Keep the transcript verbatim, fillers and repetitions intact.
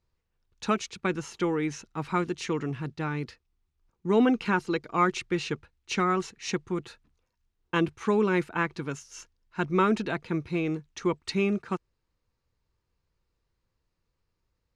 touched by the stories of how the children had died. Roman Catholic Archbishop Charles Chaput and pro-life activists had mounted a campaign to obtain custody.